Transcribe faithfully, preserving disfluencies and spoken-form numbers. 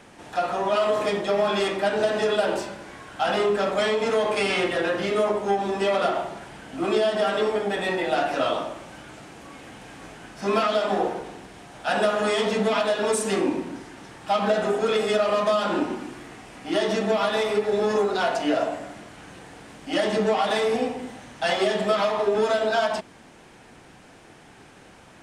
kakurwano ke jomoli kandandirlanti ani ka koyndiro ke dana dinor ko mum newla dunya janim min beden lakirala ثم اعلموا أنه يجب على المسلم قبل دخوله رمضان يجب عليه أمور آتية يجب عليه أن يجمع أمورا آتية